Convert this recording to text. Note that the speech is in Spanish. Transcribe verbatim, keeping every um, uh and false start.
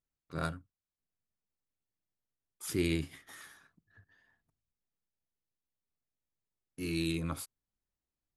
claro. Sí, y no sé.